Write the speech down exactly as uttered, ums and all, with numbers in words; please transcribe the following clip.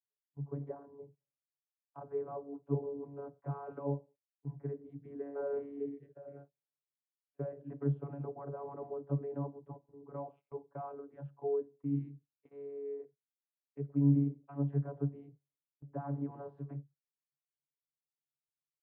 In quegli anni aveva avuto un calo incredibile, ehm, cioè le persone lo guardavano molto meno, ha avuto un grosso calo di ascolti, ehm, e quindi hanno cercato di dargli una sve